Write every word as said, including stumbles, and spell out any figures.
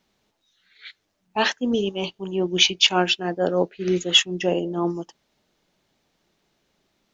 وقتی میری مهمونی و گوشیت شارژ نداره و پریزشون جای نان مت